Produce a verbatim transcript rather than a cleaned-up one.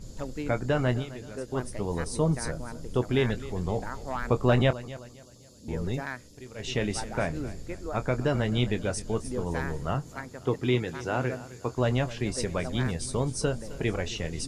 Когда на небе господствовало солнце, то племя Тхунов, поклонявшись Луны, превращались в камень. А когда на небе господствовала Луна, то племя Дзары, поклонявшиеся богине Солнца, превращались в